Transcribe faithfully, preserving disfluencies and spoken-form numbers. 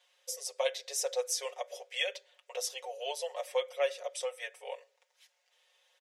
sobald die Dissertation approbiert und das Rigorosum erfolgreich absolviert wurden.